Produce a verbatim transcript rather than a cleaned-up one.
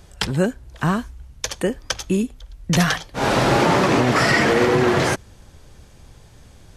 V A T I dan.